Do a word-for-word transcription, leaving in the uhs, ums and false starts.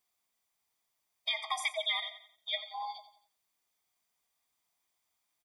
Itu pasti benar. Ilmu